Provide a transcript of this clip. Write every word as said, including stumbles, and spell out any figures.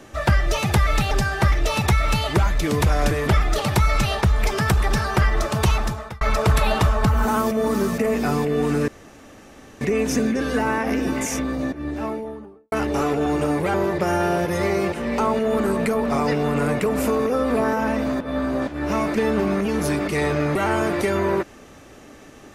Rock your body. I wanna dance, I wanna dance in the lights. I wanna rock my body. I wanna go, I wanna go for a ride. Hop in the music and rock your